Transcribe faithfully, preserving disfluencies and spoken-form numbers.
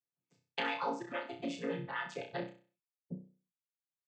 And I also kind of think they should imagine, like,